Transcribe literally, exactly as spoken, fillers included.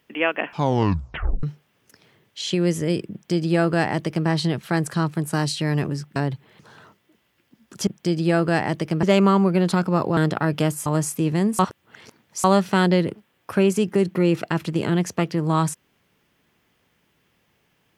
yoga. How old? She was a, did yoga at the Compassionate Friends Conference last year, and it was good. Did yoga at the Today, Mom, we're going to talk about one of our guest, Sala Stevens. Sala founded Crazy Good Grief after the unexpected loss